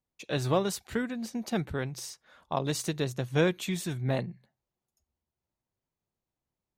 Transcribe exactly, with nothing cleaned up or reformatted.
as well as prudence and temperance, are listed as the virtues of men.